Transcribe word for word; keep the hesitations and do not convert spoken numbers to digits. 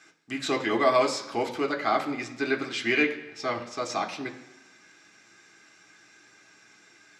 Wie gesagt, Lagerhaus, Kraftfutter kaufen ist natürlich ein bisschen schwierig, so, so ein Sackel mit